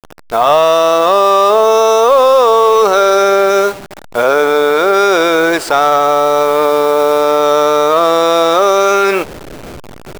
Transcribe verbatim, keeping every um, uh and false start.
san